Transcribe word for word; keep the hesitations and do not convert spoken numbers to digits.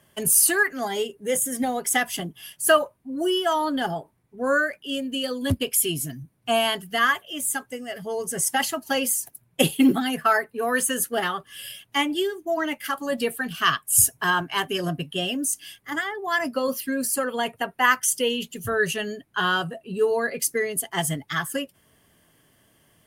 And certainly this is no exception. So we all know we're in the Olympic season, and that is something that holds a special place in my heart, yours as well. And you've worn a couple of different hats um, at the Olympic Games. And I want to go through sort of like the backstage version of your experience as an athlete,